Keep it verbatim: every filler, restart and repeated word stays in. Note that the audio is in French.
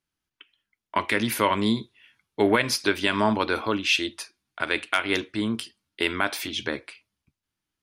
En Californie, Owens devient membre de Holy Shit avec Ariel Pink et Matt Fishbeck.